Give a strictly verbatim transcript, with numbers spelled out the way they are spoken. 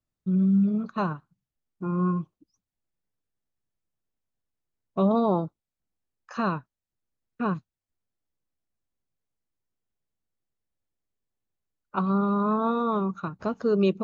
อืมค่ะอ๋ออ๋อค่ะค่ะอ๋อค่ะก็คือมีพ